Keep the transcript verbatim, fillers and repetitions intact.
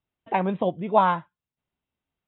แต่งเป็นศพดีกว่า